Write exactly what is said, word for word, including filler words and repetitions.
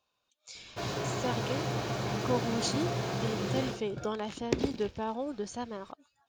Sergueï Khorouji est élevé dans la famille de parents de sa mère.